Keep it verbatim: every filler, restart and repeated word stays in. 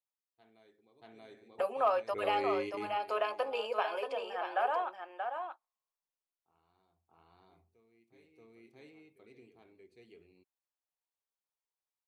Đúng rồi, tôi đang rồi, tôi đang tôi đang tính đi với bạn Lý Trần Thành đó đó. Thành đó đó. À, à, tôi thấy tôi thấy Lý Trần Thành được xây dựng